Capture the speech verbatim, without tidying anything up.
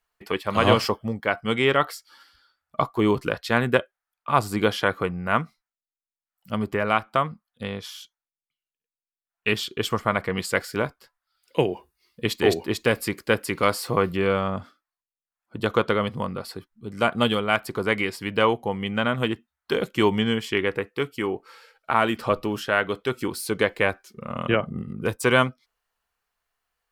hogyha Aha. nagyon sok munkát mögé raksz, akkor jót lehet csinálni, de az az igazság, hogy nem, amit én láttam, és, és, és most már nekem is szexi lett. Ó. Oh. És, oh. és, és tetszik, tetszik az, hogy, hogy gyakorlatilag, amit mondasz, hogy, hogy lá, nagyon látszik az egész videókon, mindenen, hogy egy tök jó minőséget, egy tök jó állíthatóságot, tök jó szögeket, ja. egyszerűen